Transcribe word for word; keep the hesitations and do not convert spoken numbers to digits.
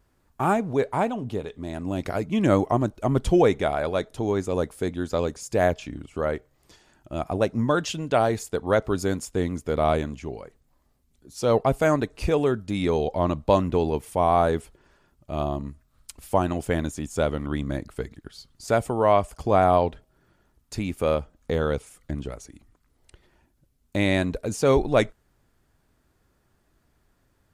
I, w- I don't get it, man. Like, I, you know, I'm a I'm a toy guy. I like toys. I like figures. I like statues, right? Uh, I like merchandise that represents things that I enjoy. So I found a killer deal on a bundle of five um, Final Fantasy seven Remake figures. Sephiroth, Cloud, Tifa, Aerith, and Jessie. And so, like,